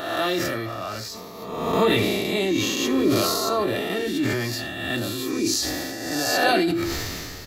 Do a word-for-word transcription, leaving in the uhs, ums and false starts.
ice products, honey, candy, chewing gum, soda, energy drinks, and sweets. In a study